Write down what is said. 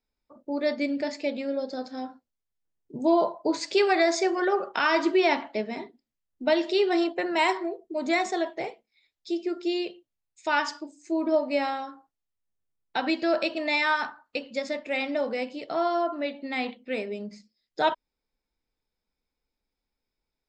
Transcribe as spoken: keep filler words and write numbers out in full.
पूरे दिन का स्केड्यूल होता था, वो उसकी वजह से वो लोग आज भी एक्टिव हैं। बल्कि वहीं पे मैं हूँ, मुझे ऐसा लगता है कि क्योंकि फास्ट फूड हो गया, अभी तो एक नया एक जैसा ट्रेंड हो गया कि अ मिडनाइट क्रेविंग्स, तो आप